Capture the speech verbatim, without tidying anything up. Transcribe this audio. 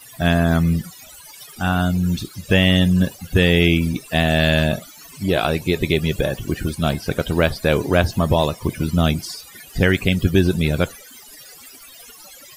Um, and then they, uh, yeah, they gave, they gave me a bed, which was nice. I got to rest out, rest my bollock, which was nice. Terry came to visit me. I got